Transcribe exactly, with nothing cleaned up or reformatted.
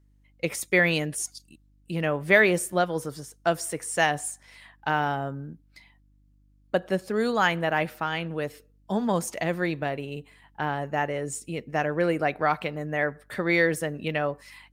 experienced, you know, various levels of of success. Um, but the through line that I find with almost everybody uh, that is y- that are really like rocking in their careers, and you know,